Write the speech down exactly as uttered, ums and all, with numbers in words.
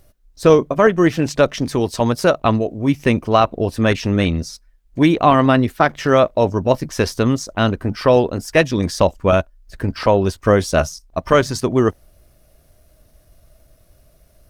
So a very brief introduction to Automata and what we think lab automation means. We are a manufacturer of robotic systems and a control and scheduling software to control this process, a process that we